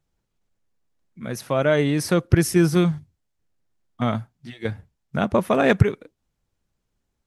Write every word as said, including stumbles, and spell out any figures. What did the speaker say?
Mas fora isso, eu preciso. Ah, diga. Dá pra falar aí.